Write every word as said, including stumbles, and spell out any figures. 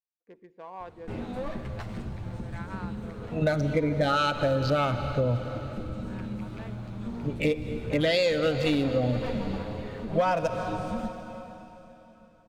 Che episodio di una sgridata, esatto. E, e lei è evasivo. Guarda.